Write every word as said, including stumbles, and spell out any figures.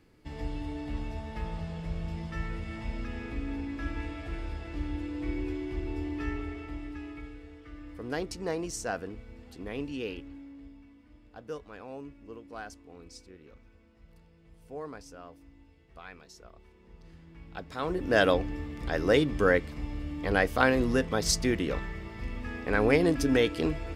From nineteen ninety-seven to ninety-eight, I built my own little glass blowing studio. For myself, by myself. I pounded metal, I laid brick, and I finally lit my studio. And I went into making